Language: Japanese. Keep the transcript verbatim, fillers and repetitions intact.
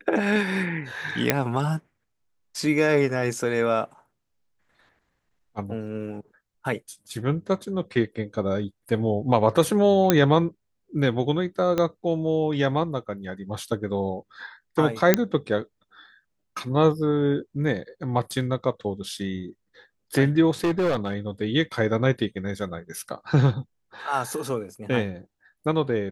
いや、間違いない、それは。うあの、ん。はい。自分たちの経験から言っても、まあ私も山、ね、僕のいた学校も山の中にありましたけど、でもはい。帰るときは必ずね、街の中通るし、はい。全寮制ではないので家帰らないといけないじゃないですか。ああ、そう、そうですね。はい。ええ。なので、